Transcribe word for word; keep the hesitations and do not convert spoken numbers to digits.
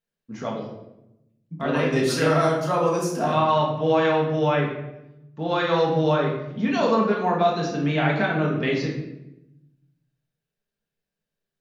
In trouble. Are Boy, they? they sure are in trouble this time. Oh, boy, oh, boy. Boy, oh, boy. You know a little bit more about this than me. I kinda know the basic